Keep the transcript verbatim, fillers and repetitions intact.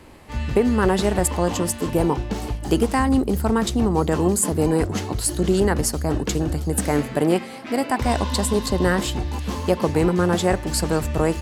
B I M manažer ve společnosti Gemo. Digitálním informačním modelům se věnuje už od studií na Vysokém učení technickém v Brně, kde také občasně přednáší. Jako B I M manažer působil v projektu